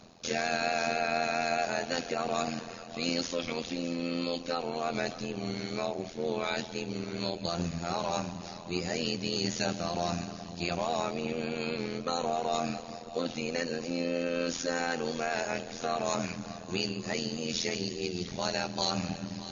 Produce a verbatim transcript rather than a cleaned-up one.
جاء ذكره في صحف مكرمة مرفوعة مطهرة بأيدي سفرة كرام بررة قتل الإنسان ما أكفره من أي شيء خلقه